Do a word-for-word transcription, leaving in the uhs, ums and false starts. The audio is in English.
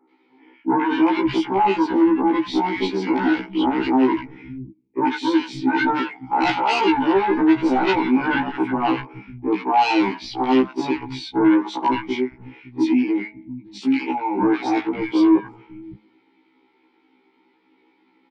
Well, it's not a surprise if everybody excited in that, right? Like, it's, it's, like, I, I don't know, because I don't know much about the violence, politics, or culture to even speak on what's happening, so